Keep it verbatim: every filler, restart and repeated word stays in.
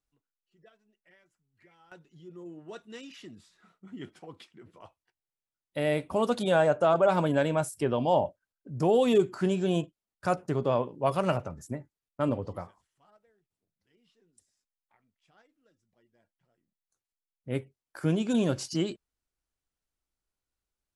he doesn't ask God, you know, what nations you're talking about. えー、この時がやっとアブラハムになりますけども、どういう国々かってことは分からなかったんですね。何のことか。え、国々の父、